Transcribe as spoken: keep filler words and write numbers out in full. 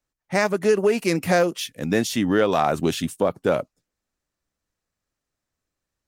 Have a good weekend, coach. And then she realized where she fucked up.